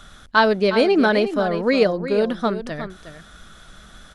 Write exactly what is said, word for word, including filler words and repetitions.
I would give I any would money, give any for, money a for a real good, good hunter. hunter.